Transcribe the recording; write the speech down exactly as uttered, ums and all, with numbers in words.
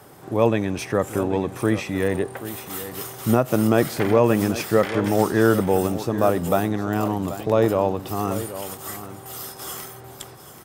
welding instructor will appreciate it. Nothing makes a welding instructor more irritable than somebody banging around on the plate all the time.